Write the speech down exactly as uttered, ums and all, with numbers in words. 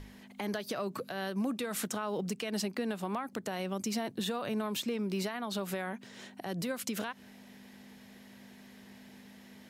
En dat je ook uh, moet durven vertrouwen op de kennis en kunde van marktpartijen. Want die zijn zo enorm slim, die zijn al zover. Uh, durf die vraag...